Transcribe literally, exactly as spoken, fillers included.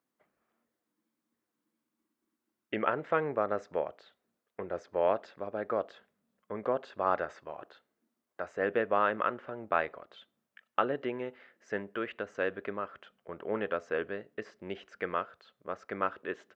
Im Anfang war das Wort, und das Wort war bei Gott, und Gott war das Wort. Dasselbe war im Anfang bei Gott. Alle Dinge sind durch dasselbe gemacht, und ohne dasselbe ist nichts gemacht, was gemacht ist.